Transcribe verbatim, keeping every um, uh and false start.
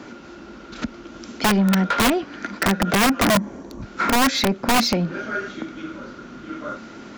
Перемотай когда-то. Кушай, кушай.